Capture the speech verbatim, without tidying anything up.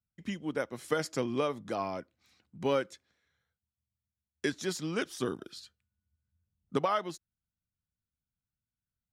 people that profess to love God, but it's just lip service. The Bible